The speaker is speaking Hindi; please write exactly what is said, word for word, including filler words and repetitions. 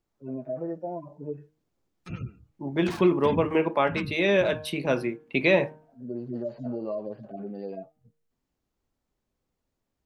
देता हूँ आपको। बिल्कुल ब्रो, पर मेरे को पार्टी चाहिए अच्छी खासी, ठीक है। बिल्कुल, जैसे बोलो आप वैसे पार्टी मिलेगा।